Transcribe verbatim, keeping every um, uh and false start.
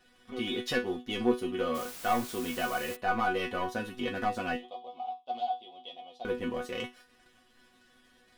ဒီအချက်ကိုပြင်ဖို့ဆိုပြီးတော့တောင်းဆိုနေကြပါတယ်ဒါမှလည်းဒေါ်အောင်ဆန်းစုကြည်၂၀၁၅ရွေးကောက်ပွဲမှာသမ္မတအဖြစ်ဝင်ပြနိုင်မယ်ဆက်လက်ပြင်ပေါ်ဆရာ